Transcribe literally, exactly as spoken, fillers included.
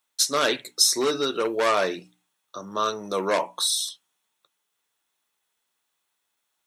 Snake slithered away among the rocks.